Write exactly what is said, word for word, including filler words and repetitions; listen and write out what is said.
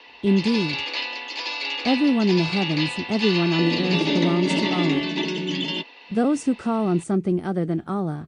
Indeed, everyone in the heavens and everyone on the earth belongs to Allah. Those who call on something other than Allah